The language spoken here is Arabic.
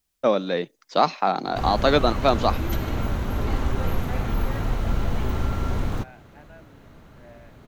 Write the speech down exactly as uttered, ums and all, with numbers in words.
ولا ايه؟ صح، انا اعتقد انا فاهم صح. هي هي الفكرة في حاجة، فأنا م- آه،